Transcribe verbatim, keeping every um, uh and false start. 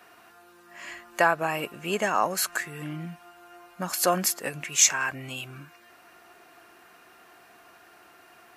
Dabei weder auskühlen noch sonst irgendwie Schaden nehmen.